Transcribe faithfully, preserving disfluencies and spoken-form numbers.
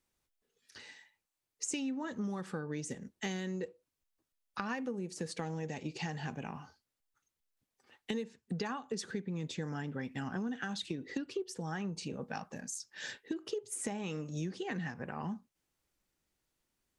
See, you want more for a reason. And I believe so strongly that you can have it all. And if doubt is creeping into your mind right now, I want to ask you, who keeps lying to you about this? Who keeps saying you can't have it all?